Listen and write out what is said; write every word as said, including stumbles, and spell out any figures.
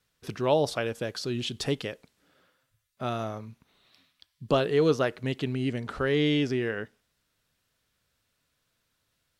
withdrawal side effects, so you should take it. Um, but it was like making me even crazier.